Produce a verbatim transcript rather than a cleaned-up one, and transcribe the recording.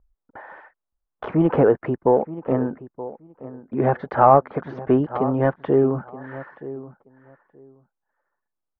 communicate with people, communicate and with people, and you have to talk, you have to speak, and you have to